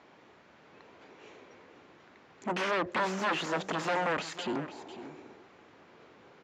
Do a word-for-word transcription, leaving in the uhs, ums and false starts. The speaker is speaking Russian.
Джой, пиздишь завтра заморский.